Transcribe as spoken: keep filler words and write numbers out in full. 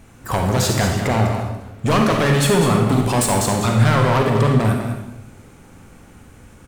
ของรัชกาลที่เก้าย้อนกลับไปในช่วงหลังปีพ.ศ. สองพันห้าร้อยเป็นต้นมา